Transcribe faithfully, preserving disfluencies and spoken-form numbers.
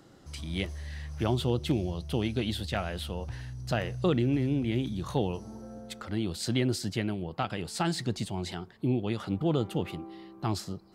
体验。比方说，就我作为一个艺术家来说，在二零零年以后，可能有十年的时间呢，我大概有三十个集装箱，因为我有很多的作品，当时